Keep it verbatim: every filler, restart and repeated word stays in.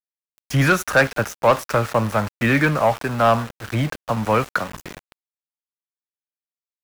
Dieses trägt als Ortsteil von Sankt Gilgen auch den Namen Ried am Wolfgangsee.